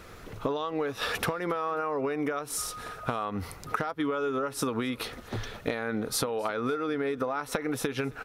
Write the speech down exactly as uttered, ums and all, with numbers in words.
along with twenty mile an hour wind gusts, um, crappy weather the rest of the week. And so I literally made the last second decision.